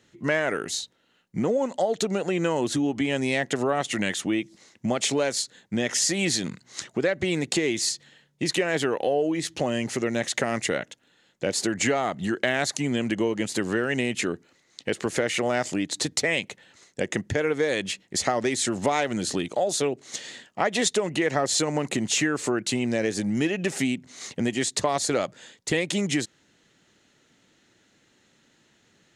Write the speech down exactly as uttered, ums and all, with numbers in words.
matters. No one ultimately knows who will be on the active roster next week, much less next season. With that being the case, these guys are always playing for their next contract. That's their job. You're asking them to go against their very nature as professional athletes to tank. That competitive edge is how they survive in this league. Also, I just don't get how someone can cheer for a team that has admitted defeat and they just toss it up. Tanking just